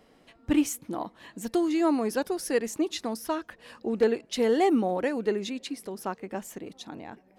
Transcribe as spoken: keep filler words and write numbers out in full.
Pristno. Zato uživamo in zato se resnično vsak, udele, če le more, udeleži čisto vsakega srečanja.